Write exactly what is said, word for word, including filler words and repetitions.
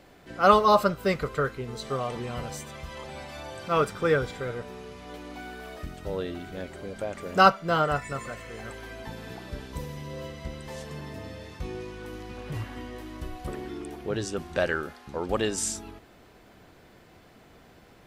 I don't often think of Turkey in the Straw, to be honest. Oh, it's Cleo's treasure. Holy, yeah, Cleopatra. Not, no, not, not that Cleo. What is the better, or what is...